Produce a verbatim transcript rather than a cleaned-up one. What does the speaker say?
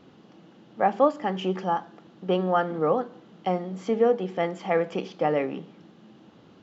Raffles Country Club Beng Wan Road and Civil Defence Heritage Gallery